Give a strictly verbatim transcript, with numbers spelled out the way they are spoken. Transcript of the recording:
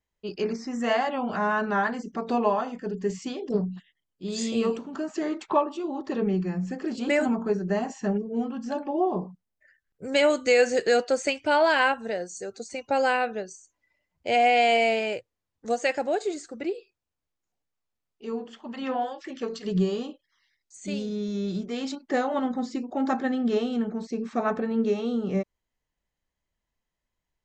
E eles fizeram a análise patológica do tecido e eu tô Sim. com câncer de colo de útero, amiga. Você acredita Meu, numa coisa dessa? O mundo desabou. meu Deus, eu, eu tô sem palavras. Eu tô sem palavras. É, Você acabou de descobrir? Eu descobri ontem que eu te liguei Sim. e, e desde então eu não consigo contar pra ninguém, não consigo falar pra ninguém.